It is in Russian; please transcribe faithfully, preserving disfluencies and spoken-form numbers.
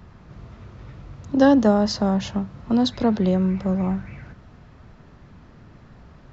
да да саша у нас проблема была